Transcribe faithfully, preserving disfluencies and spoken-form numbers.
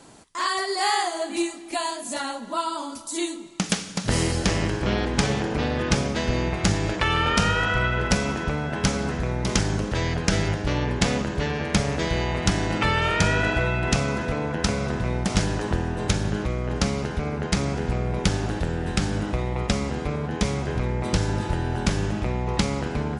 I love you 'cause I want to.